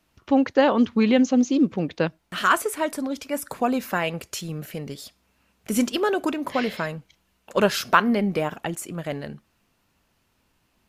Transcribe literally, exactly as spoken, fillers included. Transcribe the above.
Punkte und Williams haben sieben Punkte. Haas ist halt so ein richtiges Qualifying-Team, finde ich. Die sind immer nur gut im Qualifying. Oder spannender als im Rennen.